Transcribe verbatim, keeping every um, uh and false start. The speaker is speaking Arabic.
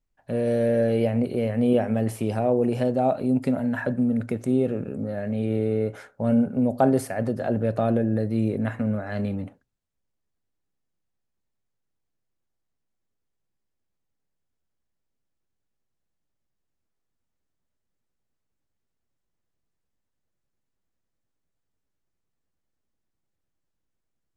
آه، يعني يعني يعمل فيها، ولهذا يمكن أن نحد من الكثير يعني، ونقلص عدد البطالة الذي نحن نعاني منه.